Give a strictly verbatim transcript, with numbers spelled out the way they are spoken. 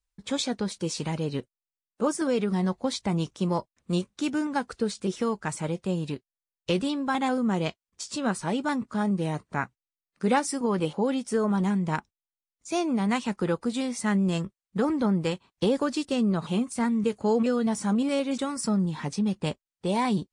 著者として知られる。ボズウェルが残した日記も日記文学として評価されている。エディンバラ生まれ、父は裁判官であった。グラスゴーで法律を学んだ。せんななひゃくろくじゅうさんねん、ロンドンで英語辞典の編纂で巧妙なサミュエル・ジョンソンに初めて出会い、